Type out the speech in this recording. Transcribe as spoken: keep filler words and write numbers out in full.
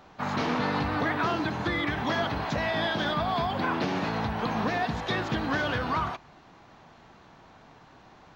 We're undefeated, we're ten and oh. The Redskins can really rock.